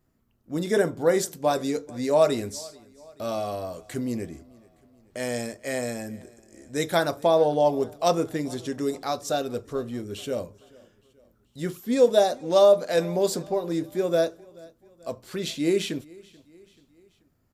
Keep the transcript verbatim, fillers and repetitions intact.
when you get embraced by the the audience uh, community, and and they kind of follow along with other things that you're doing outside of the purview of the show, you feel that love, and most importantly, you feel that appreciation.